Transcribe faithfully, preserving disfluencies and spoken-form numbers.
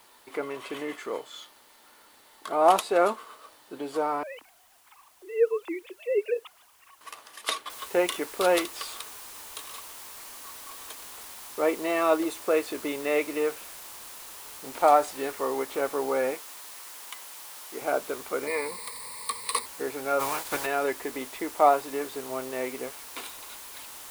Come into neutrals. Also, the design enables you to take it. Take your plates. Right now, these plates would be negative and positive, or whichever way you had them put in. Here's another one. So now there could be two positives and one negative.